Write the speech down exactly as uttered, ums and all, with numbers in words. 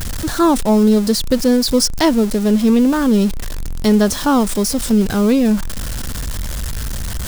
and half only of this pittance was ever given him in money, and that half was often in arrear.